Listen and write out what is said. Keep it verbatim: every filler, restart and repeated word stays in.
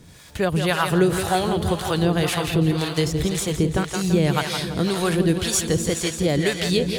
Pleure Gérard Lefranc, l'entrepreneur et champion du monde des sprints, s'est éteint hier. Un nouveau jeu de piste cet été à Le Billet